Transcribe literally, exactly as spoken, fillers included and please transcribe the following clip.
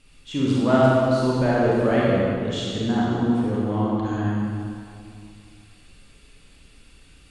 She was left so badly frightened that she did not move for a long time.